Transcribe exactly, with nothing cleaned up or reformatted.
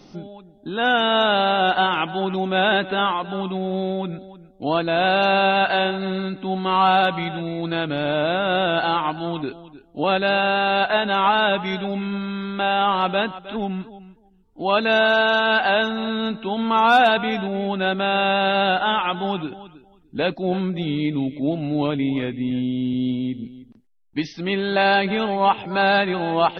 لا أعبد ما تعبدون ولا أنتم عابدون ما أعبد ولا أنا عابد ما عبدتم ولا أنتم عابدون ما أعبد لكم دينكم ولي دين. بسم الله الرحمن الرحيم.